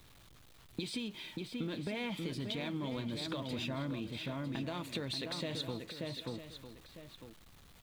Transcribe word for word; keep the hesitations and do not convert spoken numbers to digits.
You see, you see, Macbeth is a general in the Scottish Army, and after a successful, successful, successful